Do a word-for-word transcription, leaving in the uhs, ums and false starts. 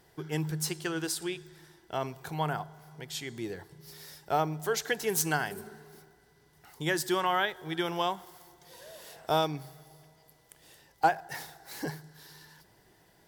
in particular this week, um, come on out. Make sure you be there. Um, First Corinthians nine. You guys doing all right? We doing well? Um, I